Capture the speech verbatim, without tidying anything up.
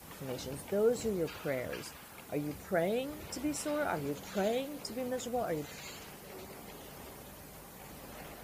affirmations. Those are your prayers. Are you praying to be sore? Are you praying to be miserable? Are you